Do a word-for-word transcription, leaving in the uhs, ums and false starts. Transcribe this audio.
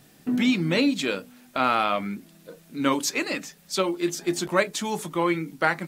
B major um, notes in it. So it's it's a great tool for going back and